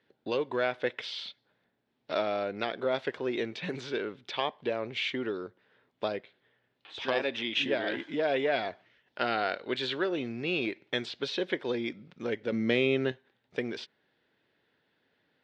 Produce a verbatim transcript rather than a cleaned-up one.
low graphics, uh, not graphically intensive, top-down shooter, like strategy shooter. Yeah, yeah, yeah. Uh, which is really neat, and specifically, like the main thing that's